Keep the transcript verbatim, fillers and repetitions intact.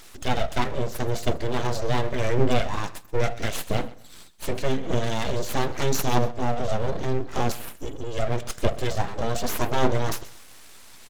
bir taraftan insanı işte güne hazırlayan bir öğün de artık netleşti. Çünkü e, insan en sağlıklı olduğu zaman en az yemek tükettiği zaman. Dolayısıyla sabah biraz